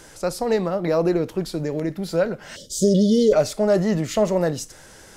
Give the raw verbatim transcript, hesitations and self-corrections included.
Ça sent les mains, regardez le truc se dérouler tout seul. C'est lié à ce qu'on a dit du champ journaliste.